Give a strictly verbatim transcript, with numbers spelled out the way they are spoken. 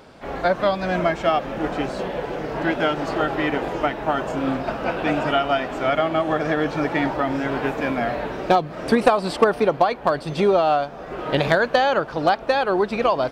I found them in my shop, which is three thousand square feet of bike parts and things that I like, so I don't know where they originally came from. They were just in there. Now, three thousand square feet of bike parts, did you uh, inherit that or collect that, or where'd you get all that?